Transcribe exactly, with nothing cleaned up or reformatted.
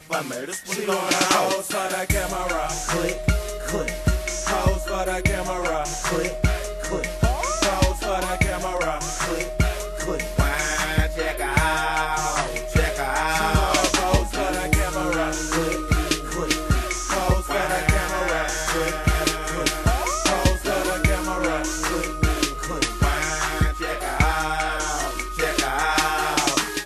I made a split on the hoes for the camera. Click, click. Hoes for the camera. Click, click. Hoes for the camera. Click, click. Wow, check her out, check her out. Hoes for the camera. Click, click. Hoes for the camera. Click, click. Hoes for the camera. Click, click. Wow, check her out, check her out.